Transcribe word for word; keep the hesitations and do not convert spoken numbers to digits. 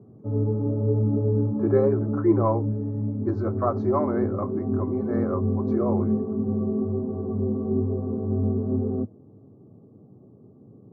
Today, Lucrino is a frazione of the Comune of Pozzuoli.